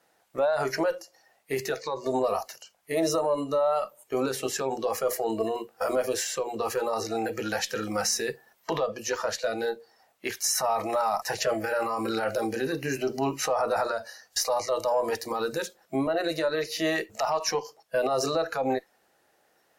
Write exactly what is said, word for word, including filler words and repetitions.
və hökumət ehtiyatlı addımlar atır. Eyni zamanda Dövlət Sosial Müdafiə Fondunun Əmək və Sosial Müdafiə Nazirliyinə birləşdirilməsi, bu da büdcə xərclərinin ixtisarına təkan verən amillərdən biridir. Düzdür, bu sahədə hələ islahatlar davam etməlidir. Mənə elə gəlir ki, daha çox Nazirlər Kabineti